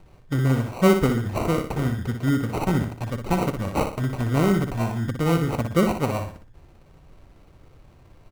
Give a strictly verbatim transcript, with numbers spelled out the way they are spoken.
and they were hoping in the short term to do the same as a consequence and to learn upon the borders of this world.